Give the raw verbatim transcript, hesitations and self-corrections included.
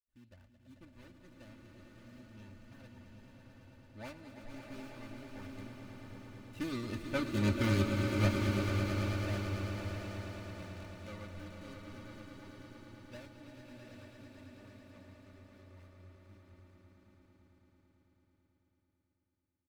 feedback. You can break this down into three main categories. One is appreciation and reinforcement. Two is coaching and three is correction. So appreciation, then